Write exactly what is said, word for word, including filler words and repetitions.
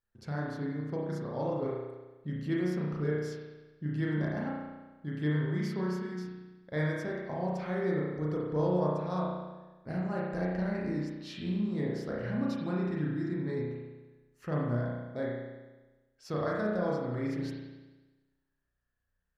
time. So you can focus on all of the, you've given some clips, you've given the app, you've given resources, and it's like all tied in with a bow on top. And I'm like, that guy is genius. Like, how much money did he really make from that? Like, so I thought that was an amazing